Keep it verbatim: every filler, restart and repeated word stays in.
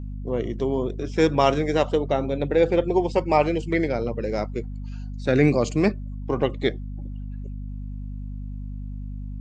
वही तो, वो इससे मार्जिन के हिसाब से वो काम करना पड़ेगा, फिर अपने को वो सब मार्जिन उसमें ही निकालना पड़ेगा आपके सेलिंग कॉस्ट में, प्रोडक्ट के।